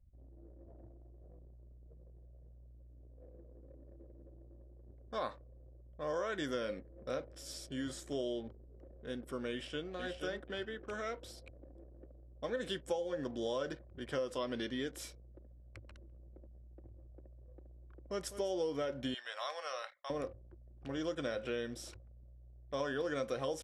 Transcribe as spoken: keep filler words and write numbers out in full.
Huh. Alrighty then. That's useful information, I think, maybe, perhaps? I'm gonna keep following the blood, because I'm an idiot. Let's follow that demon. I wanna... I wanna... What are you looking at, James? Oh, you're looking at the health